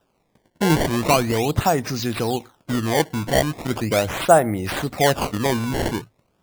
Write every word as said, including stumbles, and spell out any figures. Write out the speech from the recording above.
部署到犹太自治州以罗比丹自治的塞米斯托提内一市。